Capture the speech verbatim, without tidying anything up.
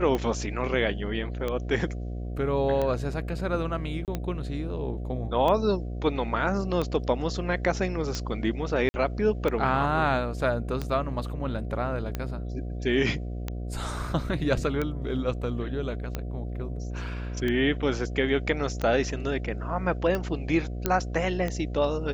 Pero pues sí nos regañó bien feote. Pero, o sea, ¿esa casa era de un amigo, un conocido o cómo? No, pues nomás nos topamos una casa y nos escondimos ahí rápido, pero... Ah, no, o sea, entonces estaba nomás como en la entrada de la casa. Sí. Ya salió el, el, hasta el dueño de la casa, como que onda. Sí, pues es que vio que nos estaba diciendo de que no, me pueden fundir las teles y todo.